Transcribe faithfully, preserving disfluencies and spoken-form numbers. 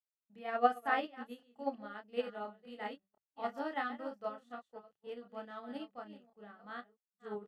व्यावसायिक लिगको मागले रग्बीलाई अझ राम्रो दर्शकको खेल बनाउनै पर्ने कुरामा जोड